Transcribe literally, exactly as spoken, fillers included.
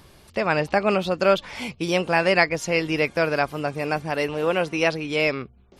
Esteban, está con nosotros Guillem Cladera, que es el director de la Fundación Nazaret. Muy buenos días, Guillem.